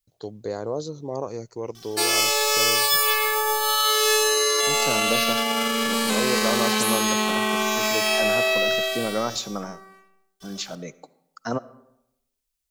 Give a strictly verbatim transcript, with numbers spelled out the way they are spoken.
طب يعني وعايز اسمع رأيك برضه على الكلام. بص يا هندسة، أنا في الأول لو أنا أصلا أقول لك أنا هدخل فكرة، أنا هدخل آخر تيم يا جماعة عشان ما نعلنش عليكم. أنا